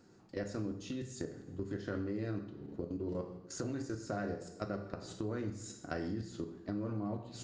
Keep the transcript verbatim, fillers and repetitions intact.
essa notícia do fechamento, quando são necessárias adaptações a isso, é normal que isso